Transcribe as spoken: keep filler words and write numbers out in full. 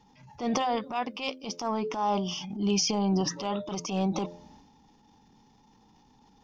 Dentro del parque está ubicado el Liceo Industrial Presidente